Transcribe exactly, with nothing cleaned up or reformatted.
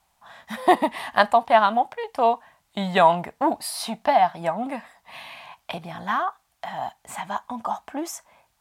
un tempérament plutôt yang ou super yang, eh bien là, euh, ça va encore plus